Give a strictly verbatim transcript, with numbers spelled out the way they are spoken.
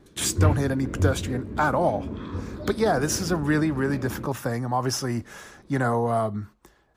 just don't hit any pedestrian at all. But yeah, this is a really, really difficult thing. I'm obviously, you know, um,